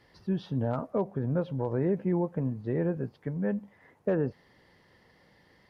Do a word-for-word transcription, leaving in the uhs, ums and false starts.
S tussna akked Mass Buḍyaf iwakken Lezzayer ad tkemmel ad